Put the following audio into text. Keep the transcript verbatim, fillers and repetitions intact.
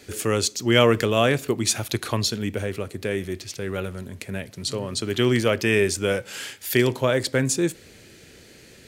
For us, we are a Goliath, but we have to constantly behave like a David to stay relevant and connect and so on. So they do all these ideas that feel quite expensive.